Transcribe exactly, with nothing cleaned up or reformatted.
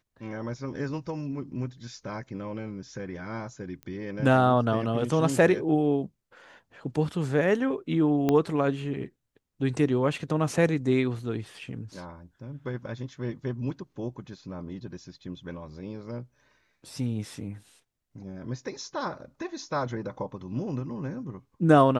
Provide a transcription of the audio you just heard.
É, mas eles não estão muito destaque, não, né? Série A, Série B, né? Tem Não, muito não, tempo que não. a Eu tô gente na não série. vê. O, o Porto Velho e o outro lá de, do interior, acho que estão na série D, os dois times. Ah, então a gente vê, vê muito pouco disso na mídia, desses times menorzinhos, né? Sim, sim. É, mas tem está... teve estádio aí da Copa do Mundo? Eu não lembro. Não,